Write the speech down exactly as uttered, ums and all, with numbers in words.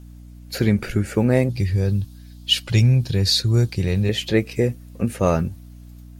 Zu den Prüfungen gehören Springen, Dressur, Geländestrecke und Fahren.